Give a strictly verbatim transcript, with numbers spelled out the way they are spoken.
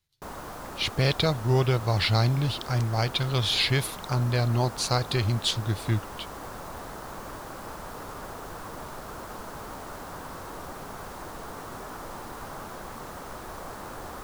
Später wurde wahrscheinlich ein weiteres Schiff an der Nordseite hinzugefügt.